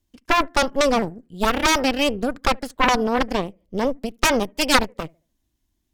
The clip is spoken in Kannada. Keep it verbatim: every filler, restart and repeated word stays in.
ಪೆಟ್ರೋಲ್ ಕಂಪ್ನಿಗಳು ಎರ್ರ ಬೆರ್ರಿ ದುಡ್ಡು ಕಟ್ಟಿಸ್ಕೊಳ್ಳೋದು ನೋಡಿದ್ರೆ ನನ್ ಪಿತ್ತ ನೆತ್ತಿಗೆ ಇರುತ್ತೆ.